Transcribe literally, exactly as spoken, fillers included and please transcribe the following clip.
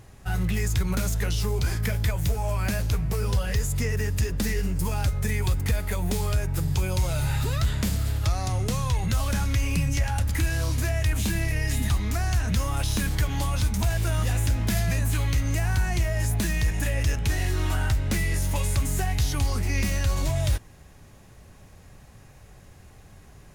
Английском расскажу, каково это было. Из керет один, два, три, вот каково это было. Но грамин я открыл двери в жизнь, но ошибка может в этом. Ведь у меня есть ты, traded in my peace for some sexual heal.